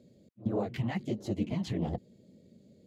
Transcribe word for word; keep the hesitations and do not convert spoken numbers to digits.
You are connected to the internet.